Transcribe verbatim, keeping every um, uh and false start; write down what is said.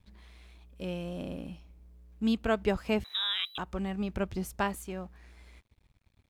eh, mi propio jefe, a poner mi propio espacio.